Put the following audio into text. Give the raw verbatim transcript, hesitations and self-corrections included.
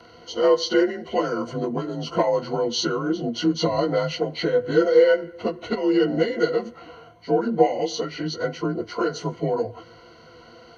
He's an outstanding player for the Women's College World Series and two-time national champion and Papillion native. Jordy Bahl says she's entering the transfer portal.